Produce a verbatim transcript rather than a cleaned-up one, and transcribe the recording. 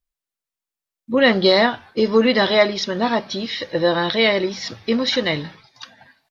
Boulanger évolue d'un réalisme narratif vers un réalisme émotionnel.